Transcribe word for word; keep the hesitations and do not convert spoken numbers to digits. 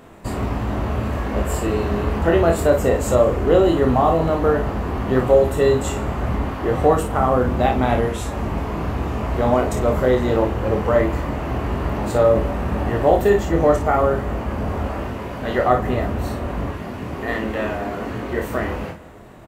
let's see, pretty much that's it. So really your model number, your voltage, your horsepower, that matters. You don't want it to go crazy, it'll, it'll break. So your voltage, your horsepower, uh, your R P Ms, and uh, your frame.